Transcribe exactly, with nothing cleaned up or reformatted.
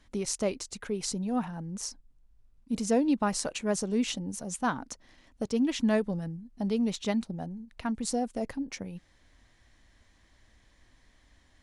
the estate decrease in your hands. It is only by such resolutions as that that English noblemen and English gentlemen can preserve their country.